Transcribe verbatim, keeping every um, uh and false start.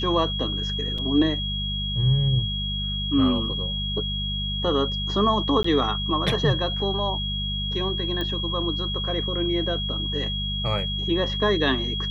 徴はあったんですけれどもね。うん、なるほど。うん、ただその当時は、まあ、私は学校も基本的な職場もずっとカリフォルニアだったんで、はい、東海岸へ行く